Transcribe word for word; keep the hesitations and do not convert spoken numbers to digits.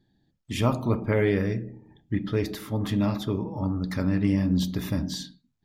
Jacques Laperriere replaced Fortunato on the Canadiens' defense.